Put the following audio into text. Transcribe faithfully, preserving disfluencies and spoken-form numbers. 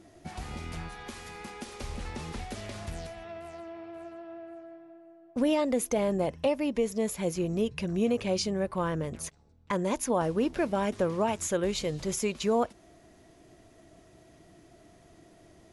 We understand that every business has unique communication requirements, and that's why we provide the right solution to suit your